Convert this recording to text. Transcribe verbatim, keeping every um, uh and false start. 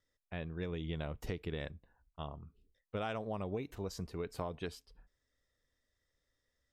and really, you know, take it in. Um, but I don't want to wait to listen to it, so I'll just